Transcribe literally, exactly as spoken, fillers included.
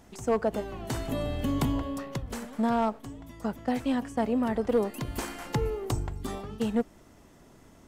It's ಹೋಗತ್ತೆ. ನಾ ಒಗ್ಗರಣೆ ಹಾಕಿ ಸರಿ ಮಾಡಿದ್ರು ಏನು